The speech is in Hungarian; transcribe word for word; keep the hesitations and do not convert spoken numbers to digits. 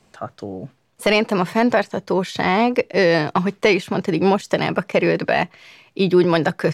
fenntartható. Szerintem a fenntarthatóság, ahogy te is mondtad, így mostanában került be így úgymond a